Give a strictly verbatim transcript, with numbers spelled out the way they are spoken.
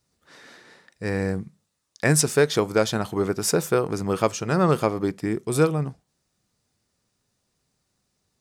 אין ספק שהעובדה שאנחנו בבית הספר, וזה מרחב שונה מהמרחב הביתי, עוזר לנו.